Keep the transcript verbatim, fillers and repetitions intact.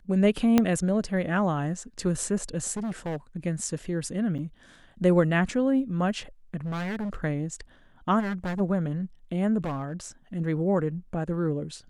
When they came as military allies to assist a city folk against a fierce enemy, they were naturally much admired and praised, honored by the women and the bards, and rewarded by the rulers.